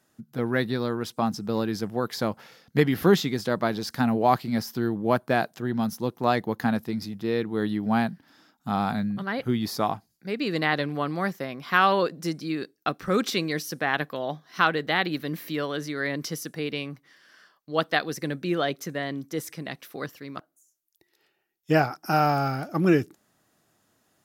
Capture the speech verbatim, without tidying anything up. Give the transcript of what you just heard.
the regular responsibilities of work. So maybe first you could start by just kind of walking us through what that three months looked like, what kind of things you did, where you went, uh, and well, I, who you saw. Maybe even add in one more thing. How did you, approaching your sabbatical, how did that even feel as you were anticipating what that was going to be like to then disconnect for three months? Yeah, uh, I'm going to